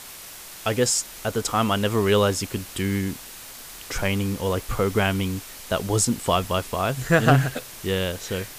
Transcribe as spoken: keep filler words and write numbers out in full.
I guess at the time I never realized you could do training or like programming that wasn't five by five, you know? Yeah, so